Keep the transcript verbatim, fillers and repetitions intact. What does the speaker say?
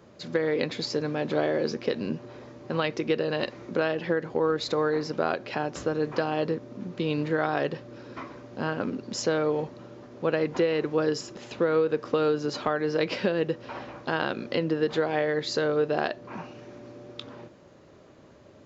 was very interested in my dryer as a kitten and liked to get in it, but I had heard horror stories about cats that had died being dried. Um, so what I did was throw the clothes as hard as I could um, into the dryer so that